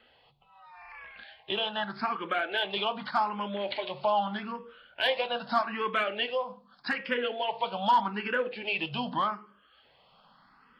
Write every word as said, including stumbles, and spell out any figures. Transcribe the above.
It ain't nothing to talk about now, nigga. Don't be calling my motherfucking phone, nigga. I ain't got nothing to talk to you about, nigga. Take care of your motherfucking mama, nigga. That's what you need to do, bruh.